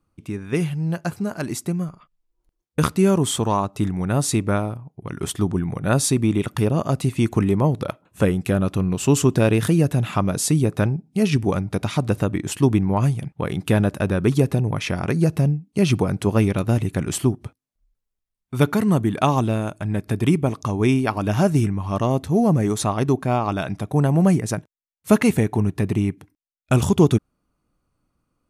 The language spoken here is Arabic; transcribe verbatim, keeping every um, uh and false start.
الذهن أثناء الاستماع. اختيار السرعة المناسبة والأسلوب المناسب للقراءة في كل موضع، فإن كانت النصوص تاريخية حماسية يجب أن تتحدث بأسلوب معين، وإن كانت أدبية وشعرية يجب أن تغير ذلك الأسلوب. ذكرنا بالأعلى أن التدريب القوي على هذه المهارات هو ما يساعدك على أن تكون مميزا، فكيف يكون التدريب؟ الخطوة